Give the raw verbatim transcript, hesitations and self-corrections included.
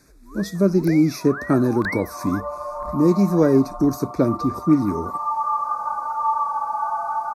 Os fyddi di eisiau panel o goffi, wnei di ddweud wrth y plant i chwilio.